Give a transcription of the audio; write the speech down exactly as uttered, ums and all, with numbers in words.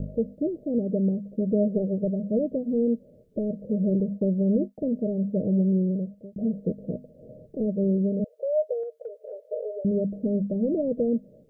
تصویب سند مکتوب حقوق بشر جهان در چهل و سومین کنفرانس عمومی یونسکو تصویب شد. اعضای یونسکو در کنفرانس عمومی پانزدهم آبان